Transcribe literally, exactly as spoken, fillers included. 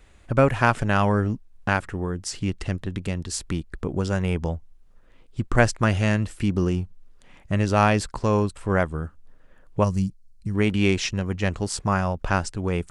About half an hour afterwards he attempted again to speak, but was unable. He pressed my hand feebly, and his eyes closed forever, while the irradiation of a gentle smile passed away